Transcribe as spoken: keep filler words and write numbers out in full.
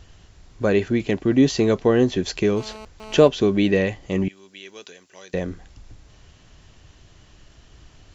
But if we can produce Singaporeans with skills, jobs will be there and we will be able to employ them.